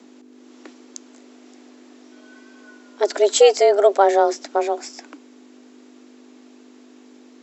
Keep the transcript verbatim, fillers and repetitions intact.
отключи эту игру пожалуйста пожалуйста